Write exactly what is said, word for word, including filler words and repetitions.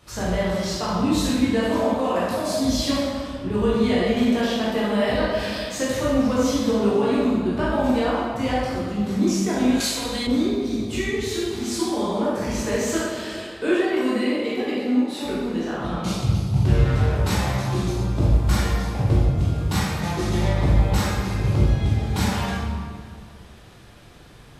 Sa mère disparue, celui d'avant encore la transmission, le relié à l'héritage maternel. Cette fois, nous voici dans le royaume de Pamanga, théâtre d'une mystérieuse pandémie qui tue ceux qui sombrent dans la tristesse. Eugène Gaudet est avec nous sur le Cours des Arts.